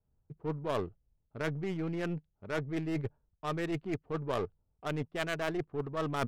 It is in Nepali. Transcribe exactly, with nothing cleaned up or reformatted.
football, rugby union, rugby league, अमेरिकी फुटबल अनि क्यानाडाली फुटबलमा